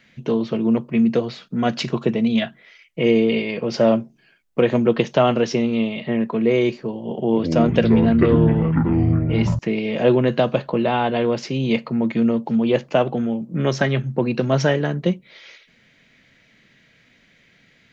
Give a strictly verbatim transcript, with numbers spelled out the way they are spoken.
o algunos primitos más chicos que tenía. Eh, o sea, por ejemplo, que estaban recién en, en el colegio o estaban o estaban terminando terminando. este, alguna etapa escolar, algo así, y es como que uno, como ya está como unos años un poquito más adelante,